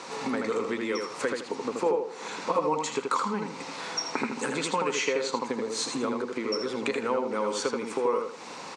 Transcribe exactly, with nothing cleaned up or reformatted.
made a little video for Facebook before, but I wanted to comment. I just wanted to share something with younger people. I guess I'm getting old now, I'm seventy-four.